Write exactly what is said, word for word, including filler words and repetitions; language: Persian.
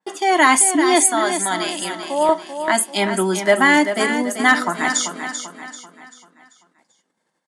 رسمی سازمان ایرکو از امروز به بعد به روز نخواهد شد.